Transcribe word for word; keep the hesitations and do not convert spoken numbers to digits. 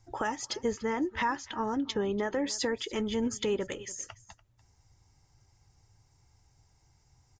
Quest is then passed on to another search engine's database.